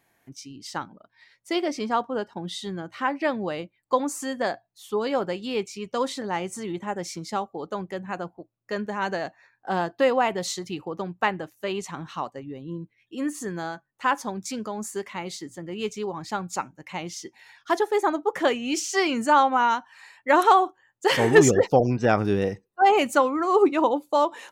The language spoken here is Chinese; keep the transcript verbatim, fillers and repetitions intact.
级以上了。这个行销部的同事呢，他认为公司的所有的业绩都是来自于他的行销活动跟他的跟他的呃对外的实体活动办得非常好的原因。因此呢，他从进公司开始，整个业绩往上涨的开始，他就非常的不可一世，你知道吗？然后走路有风这样，对不对？对，走路有风，